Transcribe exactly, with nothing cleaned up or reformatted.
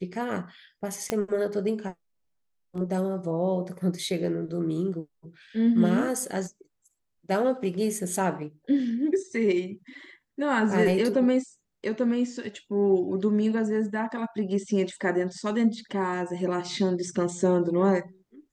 fica, ah, passa a semana toda em casa, vamos dar uma volta quando chega no domingo, Uhum. mas às vezes dá uma preguiça, sabe? Sei. Não, às vezes, Aí eu tu, também, eu também sou, tipo, o domingo às vezes dá aquela preguicinha de ficar dentro, só dentro de casa, relaxando, descansando, não é?